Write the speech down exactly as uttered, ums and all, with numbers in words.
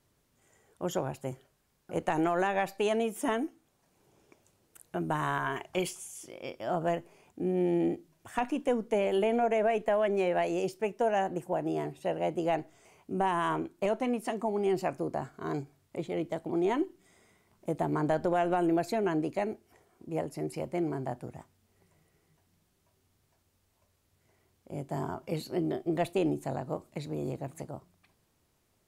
Oso gazte. Eta nola gaztean izan, ba, ez, ober, mm, jakiteute lehen hori baita oaine bai, inspektora dijoanian, zer gaitigan. Ba, egoten izan komunian sartuta, han, eixerita komunian, eta mandatu bat baldin bazion handikan bialtzen ziaten mandatura. Eta ez, gaztien itzalako, ez bilek hartzeko.